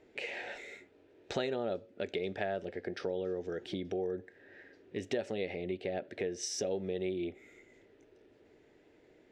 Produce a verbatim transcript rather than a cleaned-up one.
playing on a, a gamepad, like a controller over a keyboard, is definitely a handicap because so many